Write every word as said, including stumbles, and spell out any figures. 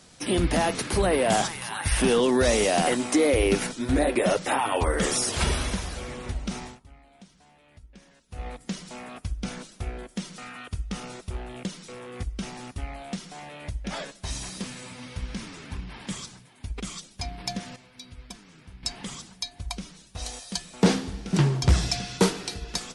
Impact Playa, Phil Rea, and Dave Mega Powers.